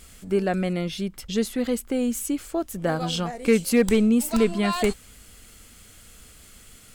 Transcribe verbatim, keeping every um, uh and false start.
de la méningite. Je suis restée ici faute d'argent. Que Dieu bénisse les bienfaits.